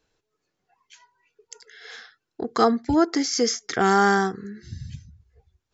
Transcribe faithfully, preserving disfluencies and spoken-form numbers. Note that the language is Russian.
у компота сестра